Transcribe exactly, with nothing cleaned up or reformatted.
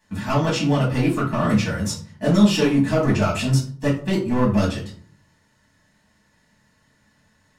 of how much you want to pay for car insurance, and they'll show you coverage options that fit your budget.